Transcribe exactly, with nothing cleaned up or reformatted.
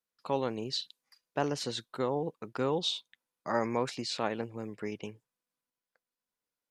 colonies, Pallas's gull gulls are mostly silent when breeding.